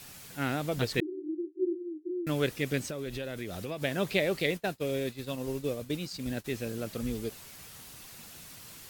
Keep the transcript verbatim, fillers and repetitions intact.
Ah, vabbè, se... no, perché pensavo che già era arrivato. Va bene, ok, ok, intanto eh, ci sono loro due, va benissimo, in attesa dell'altro amico che...